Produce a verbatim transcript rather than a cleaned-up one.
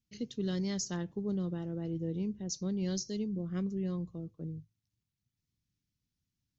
طولانی از سرکوب و نابرابری داریم، پس ما نیاز داریم با هم روی آن کار کنیم.